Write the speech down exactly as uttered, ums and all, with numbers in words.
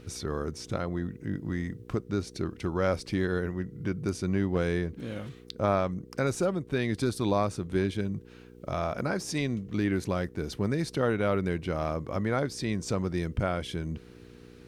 or it's time we we put this to, to rest here and we did this a new way. Yeah. Um, and a seventh thing is just a loss of vision. Uh, and I've seen leaders like this. When they started out in their job, I mean, I've seen some of the impassioned